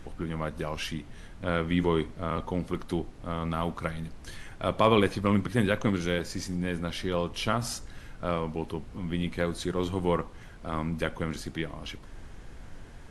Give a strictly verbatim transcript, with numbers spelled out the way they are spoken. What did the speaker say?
ovplyvňovať ďalší vývoj konfliktu na Ukrajine. Pavel, ja ti veľmi pekne ďakujem, že si si dnes našiel čas. Bol to vynikajúci rozhovor. Ďakujem, že si prijal naše.